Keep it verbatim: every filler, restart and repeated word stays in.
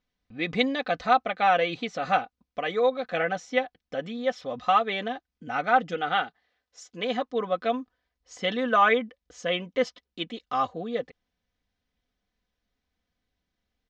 विभिन्नकथाप्रकारैः सह प्रयोगकरणस्य तदीयस्वभावेन नागार्जुनः स्नेहपूर्वकं celluloid scientist इति आहूयते।